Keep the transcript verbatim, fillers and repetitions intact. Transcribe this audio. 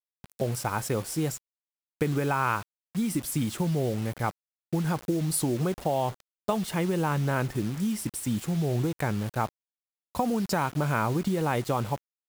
องศาเซลเซียสเป็นเวลายี่สิบสี่ชั่วโมงนะครับอุณหภูมิสูงไม่พอต้องใช้เวลานานถึงยี่สิบสี่ชั่วโมงด้วยกันนะครับข้อมูลจากมหาวิทยาลัยจอห์นฮอป